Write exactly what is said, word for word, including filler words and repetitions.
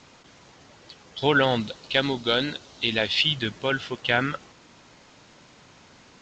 Rolande Camogon est la fille de Paul Faucam.